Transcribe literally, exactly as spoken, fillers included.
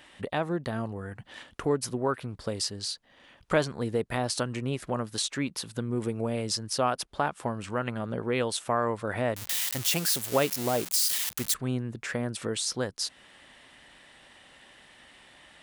ever downward, towards the working places. Presently they passed underneath one of the streets of the moving ways and saw its platforms running on their rails far overhead, and chinks of white lights between the transverse slits.